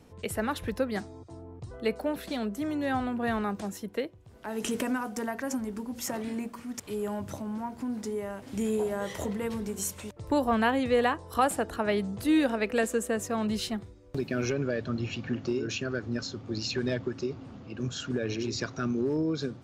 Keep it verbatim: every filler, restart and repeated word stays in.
Et ça marche plutôt bien. Les conflits ont diminué en nombre et en intensité. Avec les camarades de la classe, on est beaucoup plus à l'écoute et on prend moins compte des, euh, des euh, problèmes ou des disputes. Pour en arriver là, Ross a travaillé dur avec l'association Handy Chien. Dès qu'un jeune va être en difficulté, le chien va venir se positionner à côté et donc soulager certains mots.